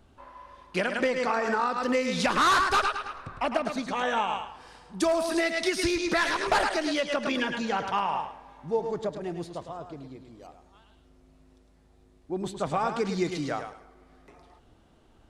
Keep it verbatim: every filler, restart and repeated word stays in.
कि रब्बे कायनात ने यहां तक अदब सिखाया जो उसने किसी पैगंबर के लिए कभी ना किया था, वो कुछ अपने मुस्तफा के लिए किया, वो मुस्तफा के लिए किया।